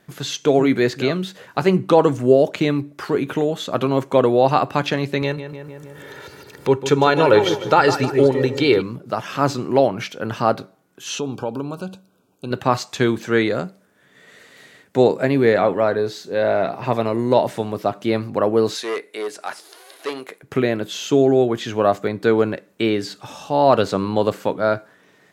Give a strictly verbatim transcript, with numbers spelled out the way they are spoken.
for story-based no. games. I think God of War came pretty close. I don't know if God of War had to patch anything in. But, but to my knowledge, knowledge that is the only game that hasn't launched and had some problem with it in the past two, three years. But anyway, Outriders, uh, having a lot of fun with that game. What I will say is I think playing it solo, which is what I've been doing, is hard as a motherfucker.